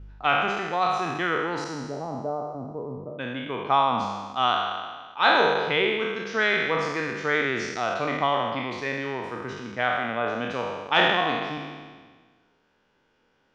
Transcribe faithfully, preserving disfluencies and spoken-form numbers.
Uh, Christian Watson, Garrett Wilson, John Dawson, and Nico Collins. Uh, I'm okay with the trade. Once again, the trade is uh, Tony Pollard and Deebo Samuel for Christian McCaffrey and Elijah Mitchell. I'd probably keep